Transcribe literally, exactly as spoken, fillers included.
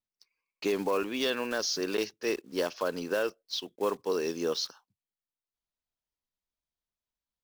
que envolvía en una celeste diafanidad su cuerpo de diosa.